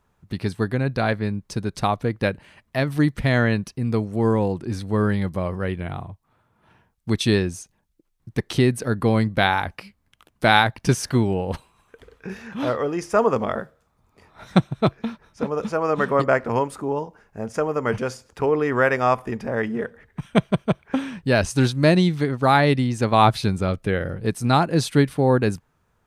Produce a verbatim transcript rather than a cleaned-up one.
because we're going to dive into the topic that every parent in the world is worrying about right now, which is the kids are going back, back to school. Uh, or at least some of them are. some of the, some of them are going back to homeschool, and some of them are just totally writing off the entire year. Yes, there's many varieties of options out there. It's not as straightforward as